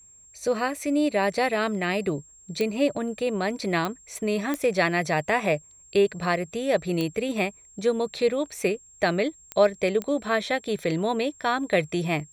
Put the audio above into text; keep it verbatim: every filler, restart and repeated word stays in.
सुहासिनी राजाराम नायडू, जिन्हें उनके मंच नाम स्नेहा से जाना जाता है, एक भारतीय अभिनेत्री हैं जो मुख्य रूप से तमिल और तेलुगु भाषा की फिल्मों में काम करती हैं।